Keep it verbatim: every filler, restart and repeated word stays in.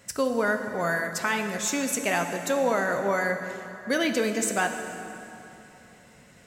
schoolwork or tying their shoes to get out the door or really doing just about